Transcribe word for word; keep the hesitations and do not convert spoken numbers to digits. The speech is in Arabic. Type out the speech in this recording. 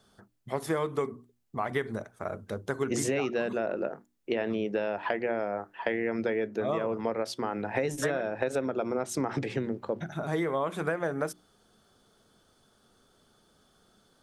بحط فيها هوت دوج مع جبنه، فانت بتاكل بيتزا ازاي ده؟ على- لا لا، يعني ده حاجة حاجة جامدة جدا، دي أول اه مرة أسمع عنها. مش هذا دايما. هذا ما لم أسمع به من قبل. هي ما هوش دايما الناس